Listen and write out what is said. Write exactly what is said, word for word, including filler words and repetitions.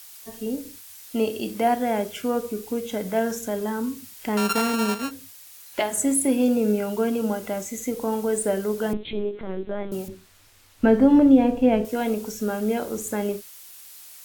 Ni idara ya Chuo Kikuu cha Dar es Salaam, Tanzania. Taasisi hii ni miongoni mwa taasisi kongwe za lugha nchini Tanzania. Madhumuni yake yakiwa ni kusimamia usanifu